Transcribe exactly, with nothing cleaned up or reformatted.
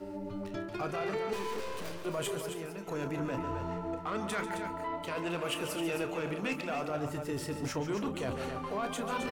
Adalet kendini başkasının yerine koyabilme. Ancak kendini başkasının yerine koyabilmekle adaleti tesis etmiş oluyorduk ya. O açıdan